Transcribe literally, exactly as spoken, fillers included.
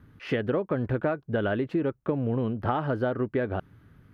शेद्रो कंठकाक दलालीची रक्कम म्हणून धा हजार रुपया घाल